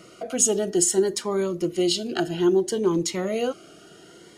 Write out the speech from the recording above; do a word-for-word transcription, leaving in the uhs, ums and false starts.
He represented the senatorial division of Hamilton, Ontario.